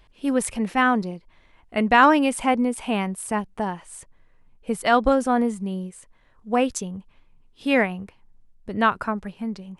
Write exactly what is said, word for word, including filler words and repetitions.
He was confounded, and bowing his head in his hands sat thus, his elbows on his knees, waiting, hearing, but not comprehending.